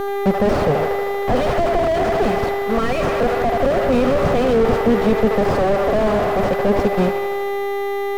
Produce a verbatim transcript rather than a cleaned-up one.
a pessoa. A gente vai ter menos que isso, mas para ficar tranquilo, cem euros por dia por pessoa para você conseguir